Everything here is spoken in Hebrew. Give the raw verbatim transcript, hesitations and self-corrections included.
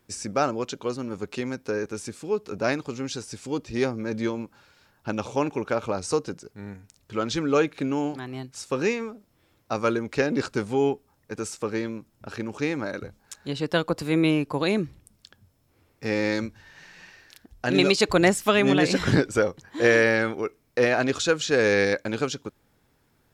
סיבה, למרות שכל הזמן מבקים את, את הספרות, עדיין חושבים שהספרות היא המדיום הנכון כל כך לעשות את זה. Mm. כאילו, אנשים לא יקנו מעניין. ספרים, אבל הם כן יכתבו את הספרים החינוכיים האלה. יש יותר כותבים מקוראים? ממי לא... שקונה ספרים אולי? שקונה, זהו. אני חושב ש... אני חושב ש...